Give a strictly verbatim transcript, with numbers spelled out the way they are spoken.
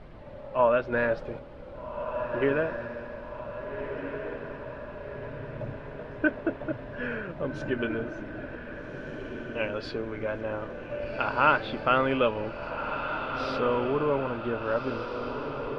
Oh, that's nasty. You hear that? I'm skipping this. Alright, let's see what we got now. Aha, she finally leveled. So what do I want to give her? I've been